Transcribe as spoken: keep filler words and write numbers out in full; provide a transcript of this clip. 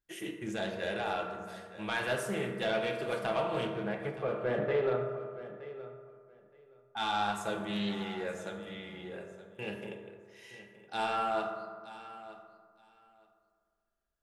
Exagerado. Mas assim, tem alguém que tu gostava muito, né? Quem foi? Foi a Taylor? Ah, sabia, sabia. Ah,